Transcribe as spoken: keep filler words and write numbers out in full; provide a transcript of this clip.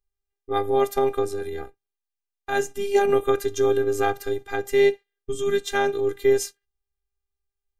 و وارتان کازاریان. از دیگر نکات جالب ضبط‌های پته حضور چند ارکستر